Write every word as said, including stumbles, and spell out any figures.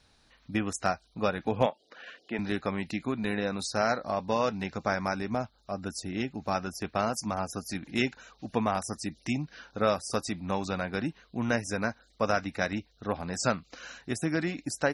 व्यवस्था गरेको हो। केन्द्रीय कमिटिको निर्णय अनुसार अब नेकपा एमालेमा अध्यक्ष एक, उपाध्यक्ष पाँच, महासचिव एक, उपमहासचिव तीन र सचिव नौ जना गरी उन्नाइस जना पदाधिकारी रहनेछन्। यसै गरी स्थायी